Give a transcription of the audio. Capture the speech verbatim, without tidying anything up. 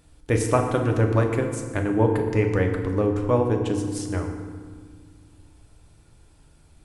They slept under their blankets and awoke at daybreak below twelve inches of snow.